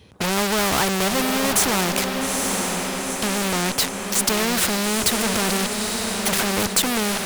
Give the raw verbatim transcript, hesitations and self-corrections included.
Well, well, I never knew its like, he remarked, staring from me to the body, and from it to me.